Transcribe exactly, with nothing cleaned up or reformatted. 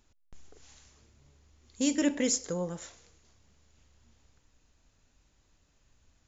игры престолов